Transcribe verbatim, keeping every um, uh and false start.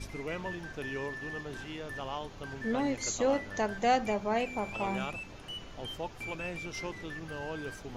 Ens trobem a l'interior d'una masia de l'alta muntanya ну и все, catalana. Тогда давай пока. El foc flameja sota d'una olla fumant.